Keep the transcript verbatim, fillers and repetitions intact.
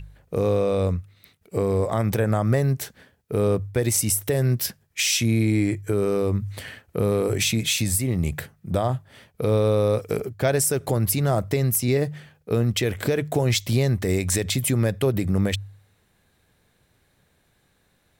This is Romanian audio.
uh, uh, antrenament uh, persistent și, uh, uh, și, și zilnic, da? uh, care să conțină, atenție, încercări conștiente, exercițiu metodic, numește